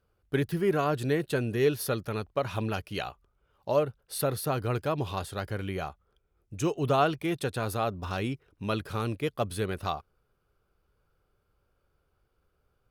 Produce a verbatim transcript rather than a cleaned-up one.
پرتھوی راج نے چندیل سلطنت پر حملہ کیا اور سرساگڑھ کا محاصرہ کر لیا، جو اُدال کے چچا زاد بھائی ملکھان کے قبضے میں تھا۔